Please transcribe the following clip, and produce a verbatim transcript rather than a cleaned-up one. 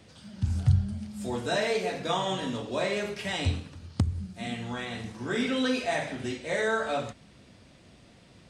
For they have gone in the way of Cain, and ran greedily after the error of